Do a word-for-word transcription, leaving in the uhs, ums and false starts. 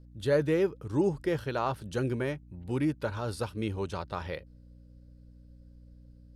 جے دیو روح کے خلاف جنگ میں بری طرح زخمی ہو جاتا ہے۔